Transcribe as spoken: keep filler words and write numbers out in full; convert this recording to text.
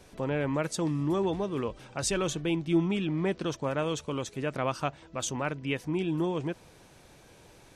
poner en marcha un nuevo módulo. Así, a los veintiún mil metros cuadrados con los que ya trabaja va a sumar diez mil nuevos metros